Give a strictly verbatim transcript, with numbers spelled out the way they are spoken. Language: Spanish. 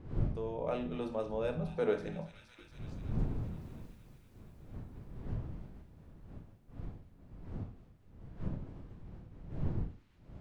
los más modernos, pero ese no.